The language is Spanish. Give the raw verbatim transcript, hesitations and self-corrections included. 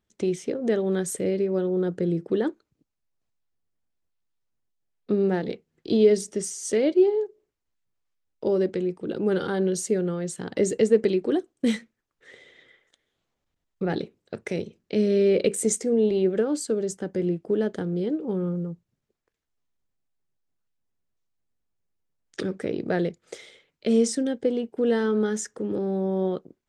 ficticio de alguna serie o alguna película. Mm, Vale. ¿Y es de serie o de película? Bueno, ah, no, sí o no, esa. ¿Es, es de película? Vale, ok. Eh, ¿existe un libro sobre esta película también o no? Ok, vale. ¿Es una película más como